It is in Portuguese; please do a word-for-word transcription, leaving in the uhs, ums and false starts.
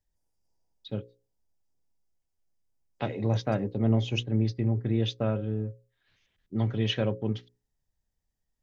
certo. Pá, e lá está, eu também não sou extremista e não queria estar, eh, não queria chegar ao ponto.